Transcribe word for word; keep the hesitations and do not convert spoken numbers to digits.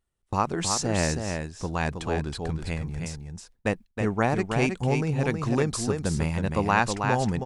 Father, Father says, says, the lad the told, lad his, told companions, his companions, that, that Eradicate, Eradicate only had a glimpse, glimpse of the man, of the man at the last, last moment,